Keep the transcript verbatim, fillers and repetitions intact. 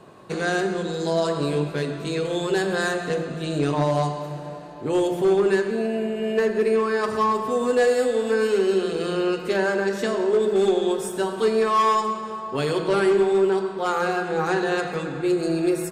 عباد الله يفجرونها تفجيرا يوفون بالنذر ويخافون يوما كان شره مستطيرا ويطعمون الطعام على حبه مسكينا